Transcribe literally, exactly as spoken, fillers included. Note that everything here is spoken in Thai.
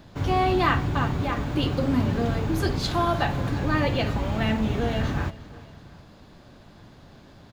แกอยากปรับอยากติตรงไหนเลยรู้สึกชอบแบบทุกรายละเอียดของโรงแรมนี้เลยค่ะ